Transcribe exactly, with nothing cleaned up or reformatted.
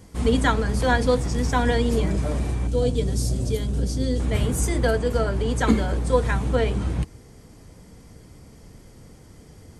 里长们虽然说只是上任一年多一点的时间，可是每一次的这个里长的座谈会，